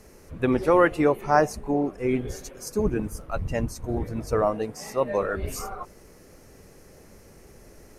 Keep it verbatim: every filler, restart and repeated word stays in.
The majority of high school-aged students attend schools in surrounding suburbs.